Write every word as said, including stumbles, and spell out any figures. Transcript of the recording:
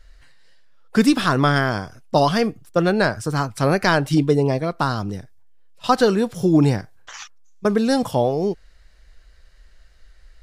คือที่ผ่านมาต่อให้ตอนนั้นน่ะสถานสถานการณ์ทีมเป็นยังไงก็ตามเนี่ยถ้าเจอลิเวอร์พูลเนี่ยมันเป็นเรื่องของ